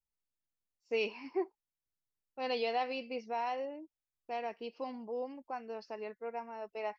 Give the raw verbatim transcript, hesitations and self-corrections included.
Sí. Bueno, yo David Bisbal, claro, aquí fue un boom cuando salió el programa de Operación